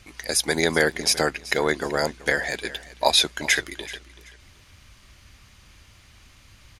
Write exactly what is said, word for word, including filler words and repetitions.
as many Americans started going around bareheaded, also contributed.